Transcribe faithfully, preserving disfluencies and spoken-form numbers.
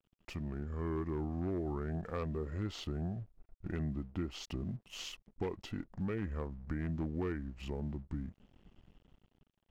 certainly heard a roaring and a hissing in the distance, but it may have been the waves on the beach.